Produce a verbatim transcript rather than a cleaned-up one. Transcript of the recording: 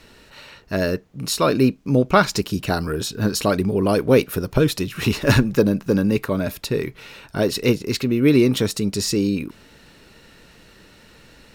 Uh, slightly more plasticky cameras, uh, slightly more lightweight for the postage than a, than a Nikon F two. Uh, it's, it's going to be really interesting to see